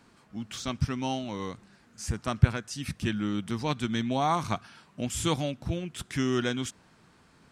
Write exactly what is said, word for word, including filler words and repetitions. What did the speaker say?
ou tout simplement euh, cet impératif qui est le devoir de mémoire, on se rend compte que la notion